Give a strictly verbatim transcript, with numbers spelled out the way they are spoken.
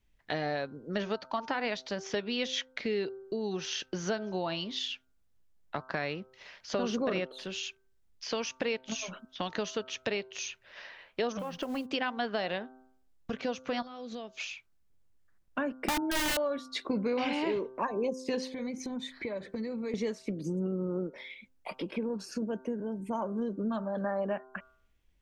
Uh, mas vou-te contar esta. Sabias que os zangões, ok, são os, os pretos, são os pretos, oh. são aqueles todos pretos. Eles gostam muito de tirar madeira porque eles põem lá os ovos. Ai, que nojo, desculpa, eu é. acho. Eu, ai, esses, esses para mim são os piores. Quando eu vejo esses tipo. É que aquilo se bater das asas de uma maneira.